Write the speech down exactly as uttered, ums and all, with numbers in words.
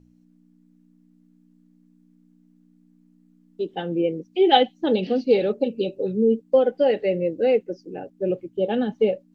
Y también, sí, a veces también considero que el tiempo es muy corto dependiendo de, pues, la- de lo que quieran hacer.